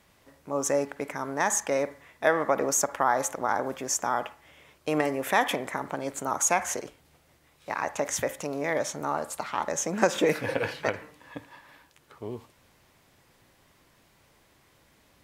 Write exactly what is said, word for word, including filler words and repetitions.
Mosaic become Netscape, everybody was surprised. Why would you start a manufacturing company? It's not sexy. Yeah, it takes fifteen years, and now it's the hottest industry. Cool.